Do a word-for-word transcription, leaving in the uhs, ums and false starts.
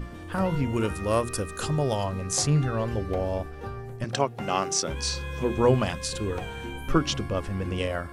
How he would have loved to have come along and seen her on the wall and talked nonsense or romance to her, perched above him in the air.